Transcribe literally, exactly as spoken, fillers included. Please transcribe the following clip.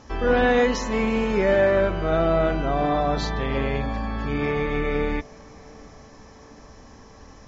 Praise the everlasting King.